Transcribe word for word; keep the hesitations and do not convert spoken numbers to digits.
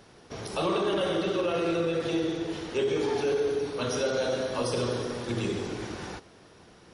അതുകൊണ്ട് തന്നെ യുദ്ധത്തൊഴിലാളികളിലേക്ക് എഫിയെ കുറിച്ച് മനസ്സിലാക്കാൻ അവസരം കിട്ടിയത്.